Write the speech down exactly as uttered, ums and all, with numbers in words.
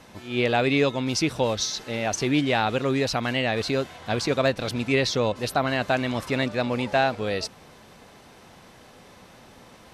Y el haber ido con mis hijos eh, a Sevilla, haberlo vivido de esa manera, haber sido, haber sido capaz de transmitir eso de esta manera tan emocionante y tan bonita, pues